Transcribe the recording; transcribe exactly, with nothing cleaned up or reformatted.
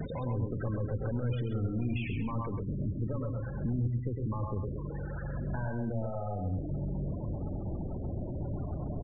on become like a commercial niche market. It's become a niche market. And um,